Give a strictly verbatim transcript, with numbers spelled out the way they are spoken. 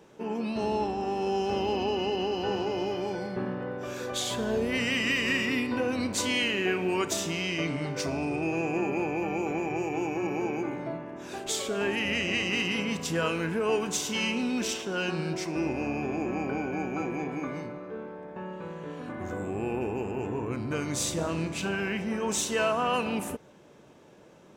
谁能解我情衷？谁将柔情深重？若能相知又相逢。